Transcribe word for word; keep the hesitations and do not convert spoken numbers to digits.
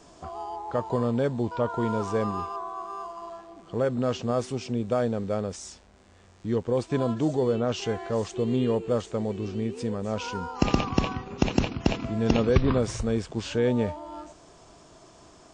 kako na nebu, tako i na zemlji. Hleb naš nasušni daj nam danas i oprosti nam dugove naše kao što mi opraštamo dužnicima našim. I ne navedi nas na iskušenje,